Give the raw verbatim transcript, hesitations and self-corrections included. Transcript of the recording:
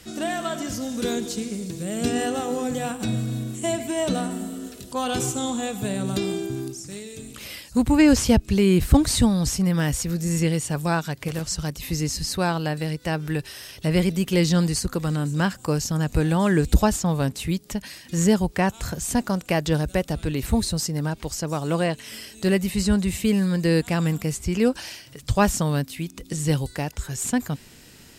Estrela deslumbrante, bela olhar, revela, coração revela. Vous pouvez aussi appeler Fonction Cinéma si vous désirez savoir à quelle heure sera diffusée ce soir la véritable, la véridique légende du sous-commandant Marcos en appelant le trois cent vingt-huit zéro quatre cinquante-quatre. Je répète, appelez Fonction Cinéma pour savoir l'horaire de la diffusion du film de Carmen Castillo, trois cent vingt-huit zéro quatre cinquante-quatre.